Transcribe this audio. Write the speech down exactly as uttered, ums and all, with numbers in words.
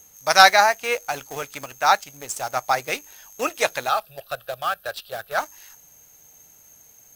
बताया गया है कि अल्कोहल की मकदार जिनमें ज्यादा पाई गई उनके खिलाफ मुकदमा दर्ज किया गया।